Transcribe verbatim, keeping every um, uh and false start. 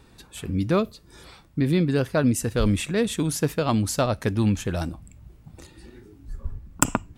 של מידות, מביאים בדרך כלל מספר משלי, שהוא ספר המוסר הקדום שלנו.